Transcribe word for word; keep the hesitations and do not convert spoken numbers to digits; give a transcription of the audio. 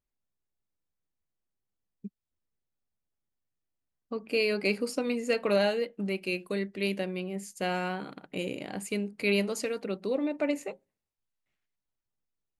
Ok, ok, justo me hice acordar de, de que Coldplay también está eh, haciendo, queriendo hacer otro tour, me parece.